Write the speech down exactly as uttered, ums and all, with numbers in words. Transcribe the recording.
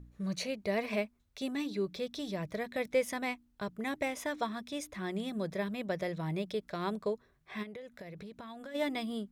मुझे डर है कि मैं यू.के. की यात्रा करते समय अपना पैसा वहाँ की स्थानीय मुद्रा में बदलवाने के काम को हैंडल कर भी पाऊँगा या नहीं।